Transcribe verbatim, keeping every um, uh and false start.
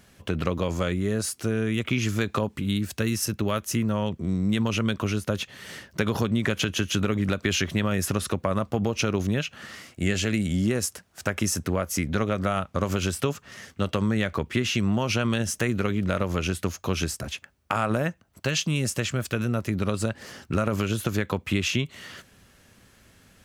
drogowe, jest jakiś wykop i w tej sytuacji no, nie możemy korzystać tego chodnika czy, czy, czy drogi dla pieszych nie ma, jest rozkopana, pobocze również. Jeżeli jest w takiej sytuacji droga dla rowerzystów, no to my jako piesi możemy z tej drogi dla rowerzystów korzystać, ale też nie jesteśmy wtedy na tej drodze dla rowerzystów jako piesi